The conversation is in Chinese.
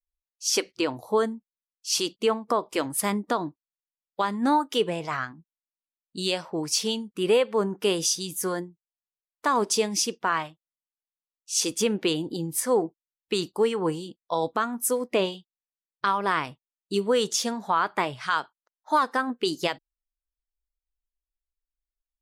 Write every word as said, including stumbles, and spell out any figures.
习仲勋是中国共产党元老级的人，伊的父亲伫咧文革时阵斗争失败，习近平因此被归为乌帮子弟。后来，伊为清华大学化工毕业。